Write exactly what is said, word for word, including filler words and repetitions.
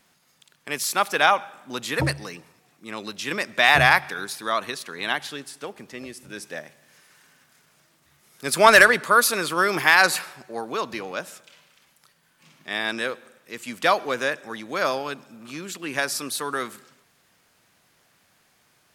And it snuffed it out legitimately, you know, legitimate bad actors throughout history. And actually, it still continues to this day. It's one that every person in this room has or will deal with. And it, if you've dealt with it, or you will, it usually has some sort of